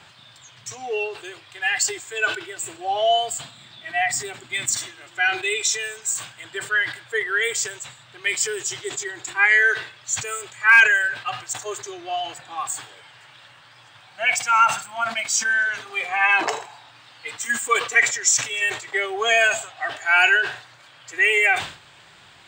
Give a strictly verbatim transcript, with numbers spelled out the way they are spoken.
tool that can actually fit up against the walls and actually up against, you know, foundations in different configurations to make sure that you get your entire stone pattern up as close to a wall as possible. Next off is we want to make sure that we have a two foot texture skin to go with our pattern. Today uh,